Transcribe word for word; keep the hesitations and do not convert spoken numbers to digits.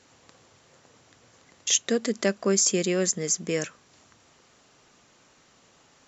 что ты такой серьезный сбер